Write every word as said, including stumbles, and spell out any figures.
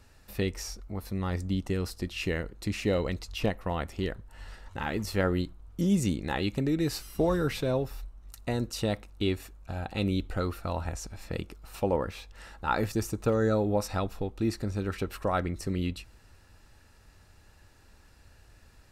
Figs with some nice details to show, to show and to check right here. Now it's very easy. Now you can do this for yourself and check if uh, any profile has fake followers. Now if this tutorial was helpful, please consider subscribing to my YouTube